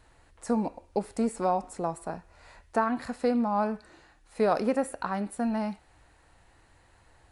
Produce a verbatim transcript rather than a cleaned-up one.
um auf dein Wort zu hören. Danke vielmals für jedes einzelne